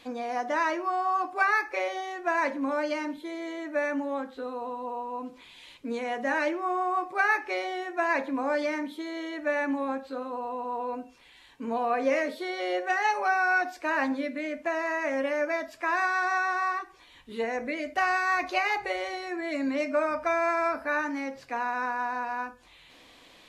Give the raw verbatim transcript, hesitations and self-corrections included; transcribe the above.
Nie daj opłakiwać mojem siwym ocom. Nie daj opłakiwać mojem siwym ocom. Moje siwe łocka niby perełeczka, żeby takie były mego kochaneczka.